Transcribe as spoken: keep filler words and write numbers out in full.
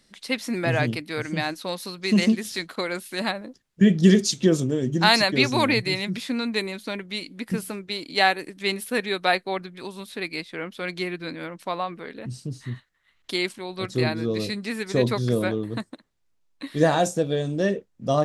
Hepsini Hı merak hı. ediyorum yani. Sonsuz bir dehliz çünkü orası yani. Bir girip çıkıyorsun değil mi? Girip Aynen, bir bu çıkıyorsun oraya yani. deneyeyim, bir şunun deneyeyim, sonra bir, bir kısım bir yer beni sarıyor, belki orada bir uzun süre geçiyorum, sonra geri dönüyorum falan böyle. Keyifli Ya olurdu çok güzel yani, olur. düşüncesi bile Çok çok güzel güzel. olurdu. Bir de her seferinde daha